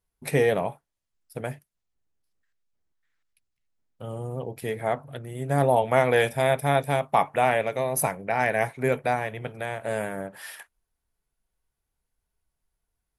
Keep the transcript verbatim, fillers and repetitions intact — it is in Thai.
เคเหรอใช่ไหมเออโอเคครับอันนี้น่าลองมากเลยถ้าถ้าถ้าปรับได้แล้วก็สั่งได้นะเลือกได้นี่มันน่าเออ